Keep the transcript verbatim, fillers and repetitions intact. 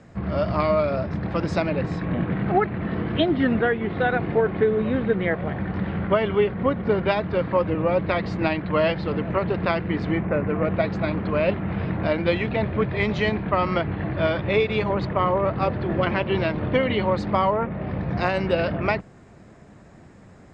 uh, are uh, for the semi-lifts. What engines are you set up for to use in the airplane? Well, we've put uh, that uh, for the Rotax nine twelve, so the prototype is with uh, the Rotax nine twelve, and uh, you can put engine from uh, eighty horsepower up to one hundred thirty horsepower, and uh, max